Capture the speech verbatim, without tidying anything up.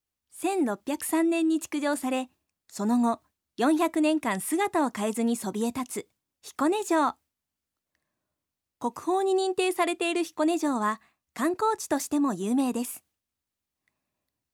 せんろっぴゃくさんねんに築城され、その後よんひゃくねんかん姿を変えずにそびえ立つ彦根城。国宝に認定されている彦根城は観光地としても有名です。